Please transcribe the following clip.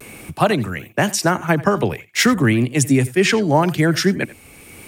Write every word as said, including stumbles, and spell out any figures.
Putting Green. That's not hyperbole. TruGreen is the official lawn care treatment